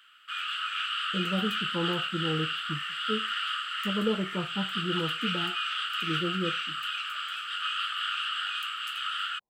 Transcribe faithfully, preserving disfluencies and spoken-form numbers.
Elle varie cependant selon l'explicité, sa valeur étant sensiblement plus basse que les asiatiques.